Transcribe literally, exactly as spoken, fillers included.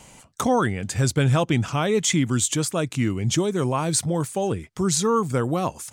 Corient has been helping high achievers just like you enjoy their lives more fully, preserve their wealth,